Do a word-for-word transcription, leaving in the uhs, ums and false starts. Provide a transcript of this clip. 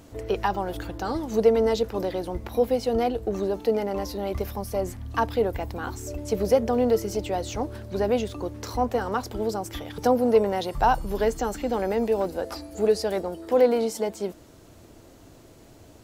Et avant le scrutin, vous déménagez pour des raisons professionnelles ou vous obtenez la nationalité française après le quatre mars. Si vous êtes dans l'une de ces situations, vous avez jusqu'au trente et un mars pour vous inscrire. Tant que vous ne déménagez pas, vous restez inscrit dans le même bureau de vote. Vous le serez donc pour les législatives